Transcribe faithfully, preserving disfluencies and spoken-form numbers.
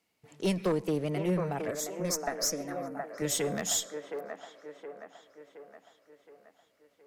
intuitiivinen ymmärrys, mistä siinä on kysymys.